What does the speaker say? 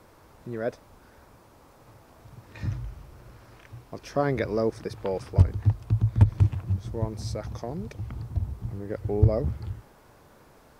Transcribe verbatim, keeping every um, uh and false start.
In your head. I'll try and get low for this ball flying. Just one second. Let me get low.